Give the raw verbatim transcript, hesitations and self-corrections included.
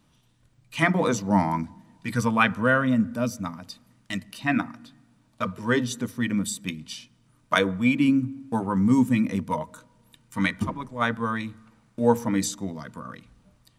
Campbell is wrong because a librarian does not and cannot abridge the freedom of speech by weeding or removing a book from a public library or from a school library.